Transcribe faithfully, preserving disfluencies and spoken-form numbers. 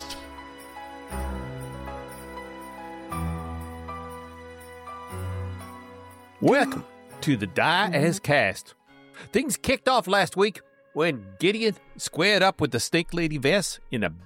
Welcome to the Diaz Cast. Things kicked off last week when Gideon squared up with the Snake Lady Vess in a